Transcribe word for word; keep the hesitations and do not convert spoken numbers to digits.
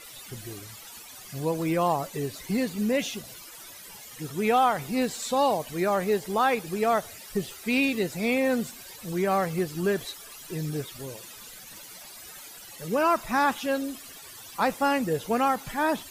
to do. And what we are is His mission. Because we are His salt. We are His light. We are His feet, His hands, and we are His lips in this world. And when our passion, I find this, when our passion,